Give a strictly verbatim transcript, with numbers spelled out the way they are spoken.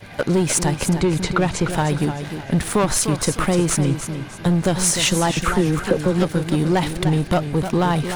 At least I can do to gratify you, and force you to praise me, and thus shall I prove that the love of you left me but with life.